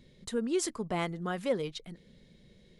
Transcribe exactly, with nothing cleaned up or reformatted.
to a musical band in my village and